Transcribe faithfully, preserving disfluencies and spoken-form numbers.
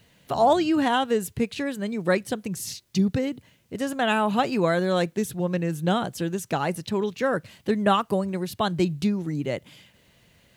If all you have is pictures and then you write something stupid, it doesn't matter how hot you are. They're like, this woman is nuts or this guy's a total jerk. They're not going to respond. They do read it.